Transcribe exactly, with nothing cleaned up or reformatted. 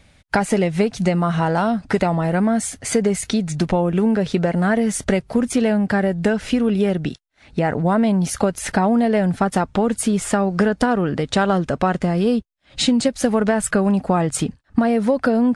Casele vechi de Mahala, câte au mai rămas, se deschid după o lungă hibernare spre curțile în care dă firul ierbii, iar oameni scot scaunele în fața porții sau grătarul de cealaltă parte a ei și încep să vorbească unii cu alții. Mai evocă încă